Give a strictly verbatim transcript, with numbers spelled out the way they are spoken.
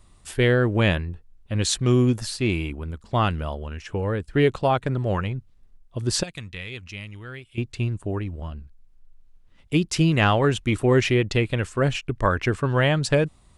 fair wind and a smooth sea when the 'Clonmel' went ashore at three o'clock in the morning of the second day of January, eighteen forty-one. Eighteen hours before she had taken a fresh departure from Ram's Head,